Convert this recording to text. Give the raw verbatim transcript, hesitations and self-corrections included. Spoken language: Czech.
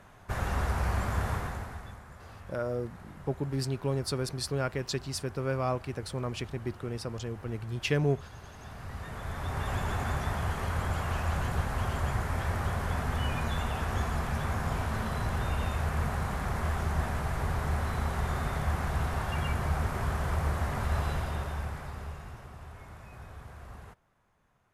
Pokud by vzniklo něco ve smyslu nějaké třetí světové války, tak jsou nám všechny bitcoiny samozřejmě úplně k ničemu.